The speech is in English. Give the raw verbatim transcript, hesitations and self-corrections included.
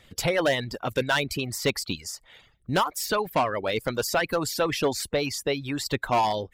tail end of the nineteen sixties, not so far away from the psychosocial space they used to call